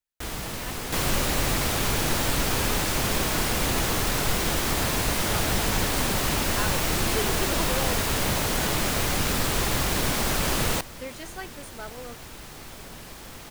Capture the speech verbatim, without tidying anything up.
There's just like this level of